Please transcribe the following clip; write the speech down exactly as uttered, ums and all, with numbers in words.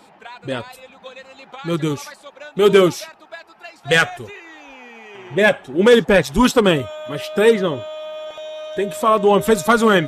Beto. Meu Deus. Meu Deus. Beto. Beto. Uma ele perde, duas também. Mas três não. Tem que falar do homem. Faz, faz um M.